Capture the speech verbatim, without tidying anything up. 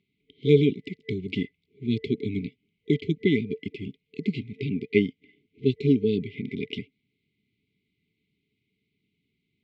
ꯂꯂꯣꯟ ꯏꯇꯤꯛ ꯇꯧꯕꯒꯤ ꯋꯥꯊꯣꯛ ꯑꯃꯅ ꯑꯣꯏꯊꯣꯛꯄ ꯌꯥꯕ ꯏꯊꯤꯜ ꯑꯗꯨꯒꯤ ꯃꯇꯥꯡꯗ ꯑꯩ ꯋꯥꯈꯜ ꯋꯥꯕ ꯍꯦꯟꯒꯠꯂꯛꯂꯤ꯫